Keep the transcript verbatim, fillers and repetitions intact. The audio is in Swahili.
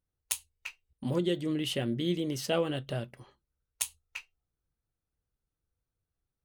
Moja jumlisha mbili ni sawa na tatu.